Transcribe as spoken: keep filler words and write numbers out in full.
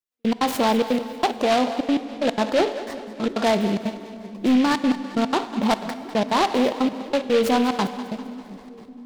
কিনা ছোৱালীৰ তেওঁ ল'ৰাটোক লগাই দিলে। ইমান মানুহৰ ভেট ল'ৰা এই অঞ্চলৰ কেইজনৰ আছে।